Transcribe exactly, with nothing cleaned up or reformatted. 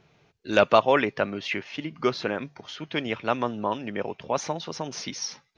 La parole est à Monsieur Philippe Gosselin, pour soutenir l'amendement numéro trois cent soixante-six.